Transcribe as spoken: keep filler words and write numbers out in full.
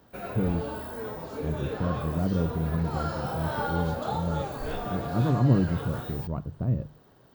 rabbit hole thing. I'm, I'm only just not feels right to say it.